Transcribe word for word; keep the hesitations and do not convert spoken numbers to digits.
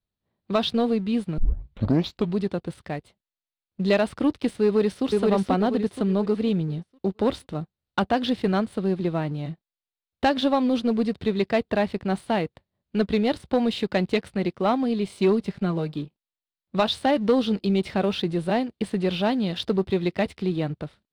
Ваш новый бизнес что будет отыскать. Для раскрутки своего ресурса вам понадобится много времени, упорства, а также финансовые вливания. Также вам нужно будет привлекать трафик на сайт, например, с помощью контекстной рекламы или сео-технологий. Ваш сайт должен иметь хороший дизайн и содержание, чтобы привлекать клиентов.